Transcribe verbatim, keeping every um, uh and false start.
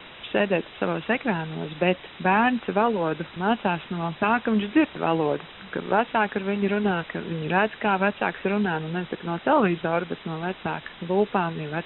sēdēt savos ekrānos, bet bērns valodu mācās no tā, ka viņš dzird valodu, ka vecāki ar viņu runā, ka viņi redz, kā vecāks runā, nu nevis no televizora, bet no vecāka lūpām, ja